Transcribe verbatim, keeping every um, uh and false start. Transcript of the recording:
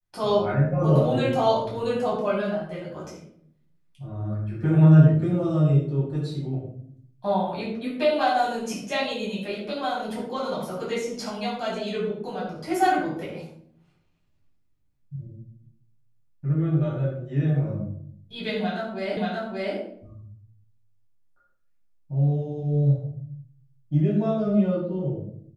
더, 뭐 돈을 만약에 더, 돈을 더 벌면 안 되는 거지. 아, 육백만 원, 육백만 원이 또 끝이고. 어, 육, 육백만 원은 직장인이니까 육백만 원은 조건은 없어. 그 대신 정년까지 일을 못 그만둬. 퇴사를 못 해. 음, 그러면 나는 이백만 원. 이백만 원? 왜? 만 원? 왜? 어, 이백만 원이어도